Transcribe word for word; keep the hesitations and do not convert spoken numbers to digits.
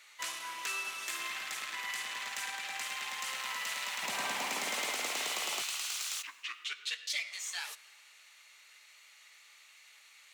Check this out.